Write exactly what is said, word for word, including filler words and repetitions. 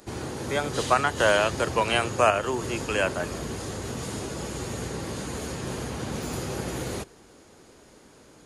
Yang depan ada gerbong yang baru sih kelihatannya.